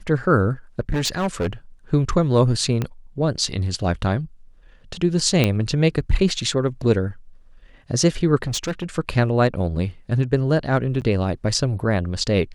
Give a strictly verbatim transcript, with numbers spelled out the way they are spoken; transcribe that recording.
After her appears Alfred, whom Twemlow has seen once in his lifetime, to do the same and to make a pasty sort of glitter, as if he were constructed for candlelight only, and had been let out into daylight by some grand mistake.